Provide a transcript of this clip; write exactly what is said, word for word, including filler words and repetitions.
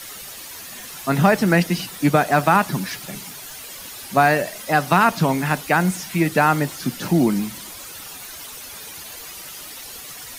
Und heute möchte ich über Erwartung sprechen, weil Erwartung hat ganz viel damit zu tun,